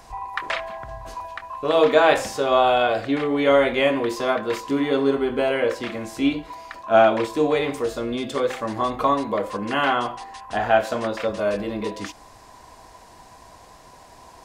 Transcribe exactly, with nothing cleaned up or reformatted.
Hello guys, so uh, here we are again. We set up the studio a little bit better, as you can see. Uh, we're still waiting for some new toys from Hong Kong, but for now I have some of the stuff that I didn't get to